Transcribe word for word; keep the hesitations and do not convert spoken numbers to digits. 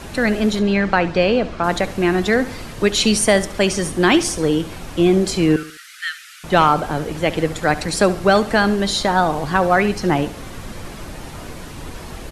An engineer by day, a project manager, which she says places nicely into the job of executive director. So welcome, Michelle. How are you tonight?